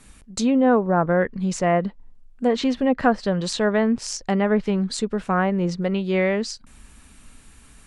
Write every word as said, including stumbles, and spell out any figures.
"Do you know, Robert," he said, "that she's been accustomed to servants and everything superfine these many years?"